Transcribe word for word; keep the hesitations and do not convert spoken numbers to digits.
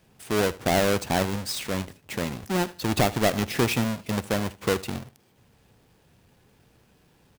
for prioritizing strength training. Yep. So we talked about nutrition in the form of protein.